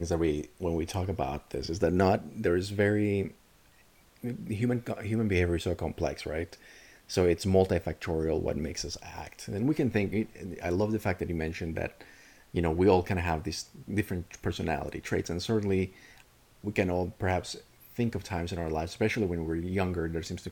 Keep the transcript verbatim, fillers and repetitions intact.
that we when we talk about this is that not there is very human human behavior is so complex, right? So it's multifactorial what makes us act, and we can think. I love the fact that you mentioned that, you know, we all kind of have these different personality traits, and certainly we can all perhaps think of times in our lives, especially when we're younger, there seems to